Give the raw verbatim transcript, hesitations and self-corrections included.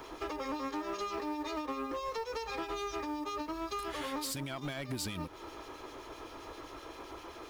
Sing Out Magazine.